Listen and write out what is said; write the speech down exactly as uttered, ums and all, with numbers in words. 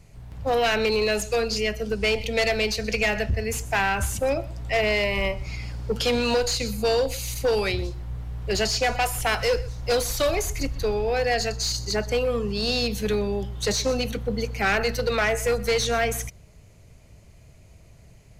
Olá, meninas, bom dia, tudo bem? Primeiramente, obrigada pelo espaço. É, o que me motivou foi... Eu já tinha passado... Eu, eu sou escritora, já, já tenho um livro, já tinha um livro publicado e tudo mais, eu vejo a escrita